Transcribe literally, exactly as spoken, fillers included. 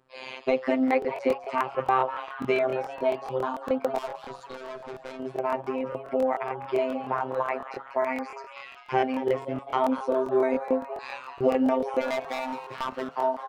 They couldn't make a TikTok about their mistakes when I think about just the things that I did before I gave my life to Christ. Honey, listen, I'm so grateful. With no cell phone popping off